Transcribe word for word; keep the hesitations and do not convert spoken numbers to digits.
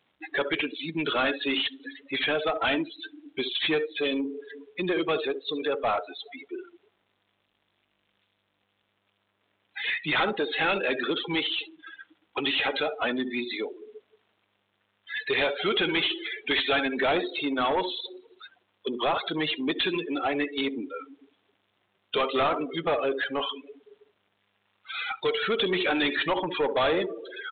Kapitel siebenunddreißig, die Verse eins bis vierzehn in der Übersetzung der Basisbibel. Die Hand des Herrn ergriff mich und ich hatte eine Vision. Der Herr führte mich durch seinen Geist hinaus und brachte mich mitten in eine Ebene. Dort lagen überall Knochen. Gott führte mich an den Knochen vorbei